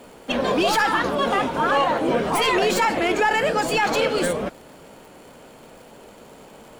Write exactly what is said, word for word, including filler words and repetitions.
Misha, sì, Misha, per giocare così a Ciribus.